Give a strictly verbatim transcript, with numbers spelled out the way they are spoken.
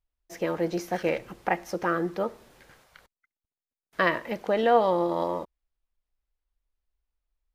che è un regista che apprezzo tanto, eh, e quello